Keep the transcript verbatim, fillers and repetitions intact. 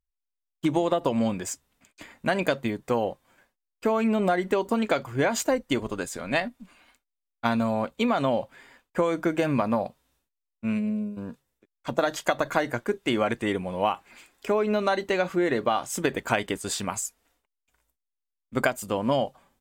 希望だと思うんです。何かというと、教員のなり手をとにかく増やしたいっていうことですよね。あの今の教育現場のうーん働き方改革って言われているものは、教員のなり手が増えれば全て解決します。部活動の